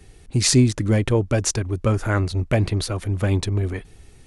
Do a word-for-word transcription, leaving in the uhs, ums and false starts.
He seized the great old bedstead with both hands and bent himself in vain to move it.